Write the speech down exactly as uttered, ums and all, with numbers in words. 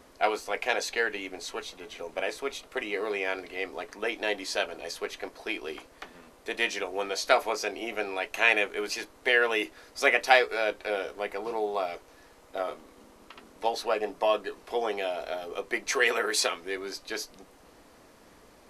I was like kind of scared to even switch to digital, but I switched pretty early on in the game, like late ninety-seven. I switched completely mm-hmm. to digital when the stuff wasn't even like kind of. It was just barely. It was like a type, uh, uh, like a little uh, uh, Volkswagen Bug pulling a, a a big trailer or something. It was just